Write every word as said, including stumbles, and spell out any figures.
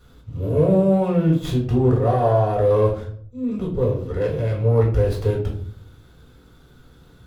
Mulți durară după vremuri peste